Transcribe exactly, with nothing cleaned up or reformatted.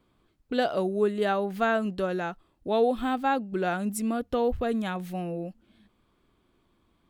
kple ewoliawo va ŋdɔ la, woawo hã va gblɔa ŋdzimetɔwo ƒe nya vɔ̃wo.